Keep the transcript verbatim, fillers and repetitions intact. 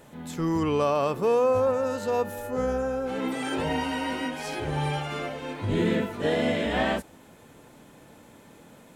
Two lovers of friends, if they ask